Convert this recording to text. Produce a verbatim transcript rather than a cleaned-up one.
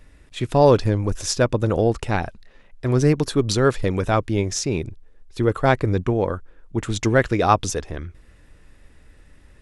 She followed him with the step of an old cat, and was able to observe him without being seen, through a crack in the door, which was directly opposite him.